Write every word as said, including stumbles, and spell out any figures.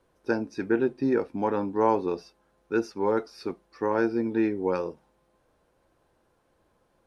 extensibility of modern browsers, this works surprisingly well.